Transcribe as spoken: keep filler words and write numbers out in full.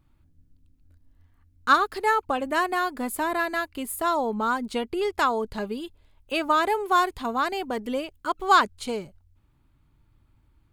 આંખના પડદાના ઘસારાના કિસ્સાઓમાં જટિલતાઓ થવી એ વારંવાર થવાને બદલે અપવાદ છે.